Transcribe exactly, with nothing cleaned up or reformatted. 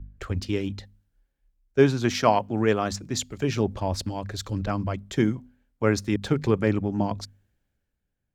twenty-eight. Those as a sharp will realize that this provisional pass mark has gone down by two, whereas the total available marks